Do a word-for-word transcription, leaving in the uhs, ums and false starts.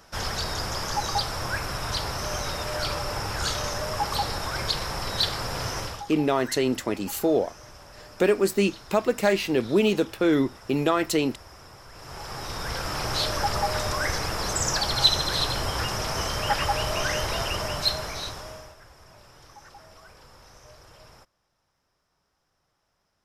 in nineteen twenty-four, but it was the publication of Winnie the Pooh in nineteen